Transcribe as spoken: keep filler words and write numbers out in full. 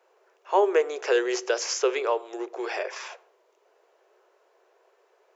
How many calories does a serving of Muruku have?